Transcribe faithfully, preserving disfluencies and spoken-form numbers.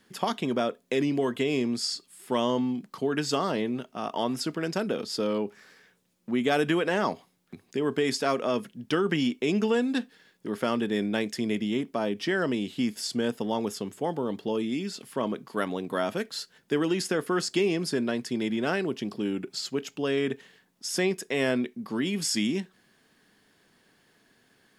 talking about any more games from Core Design uh, on the Super Nintendo. So we got to do it now. They were based out of Derby, England. They were founded in nineteen eighty-eight by Jeremy Heath Smith, along with some former employees from Gremlin Graphics. They released their first games in nineteen eighty-nine, which include Switchblade, Saint and Grievesy.